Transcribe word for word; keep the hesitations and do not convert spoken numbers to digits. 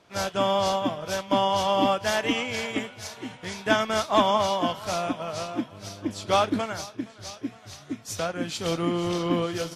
نداره مادری این دم آخر چیکار کنم سر شروع